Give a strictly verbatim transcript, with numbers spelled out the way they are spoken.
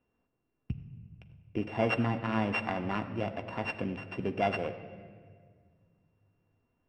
Because my eyes are not yet accustomed to the desert,